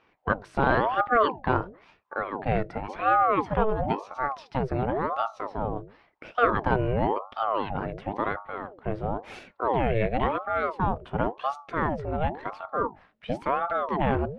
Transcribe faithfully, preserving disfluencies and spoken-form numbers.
막상 해보니까 어, 그 되게 삶을 살아가는 데 있어서 직장생활을 하는 데 있어서 크게 와닿는 느낌이 많이 들더라고요. 그래서 오늘 얘기를 해보면서 저랑 비슷한 생각을 가지고 비슷한 행동들을